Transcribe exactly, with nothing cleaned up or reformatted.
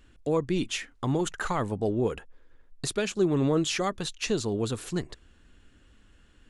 or beech, a most carvable wood, especially when one's sharpest chisel was of flint.